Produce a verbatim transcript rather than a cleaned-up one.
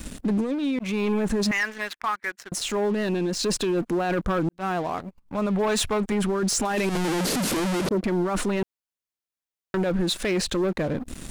The gloomy Eugene, with his hands in his pockets, had strolled in and assisted at the latter part of the dialogue. When the boy spoke these words sliding, he took him roughly and turned up his face to look at it.